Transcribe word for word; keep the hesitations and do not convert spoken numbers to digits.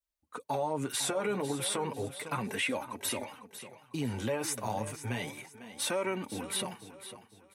Av Sören Olsson och Anders Jakobsson. Inläst av mig, Sören Olsson.